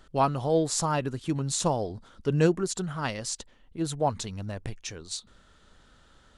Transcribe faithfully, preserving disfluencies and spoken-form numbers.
One whole side of the human soul, the noblest and highest, is wanting in their pictures.